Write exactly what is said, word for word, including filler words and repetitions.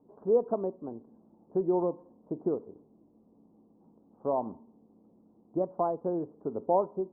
clear commitment to Europe's security, from jet fighters to the Baltic,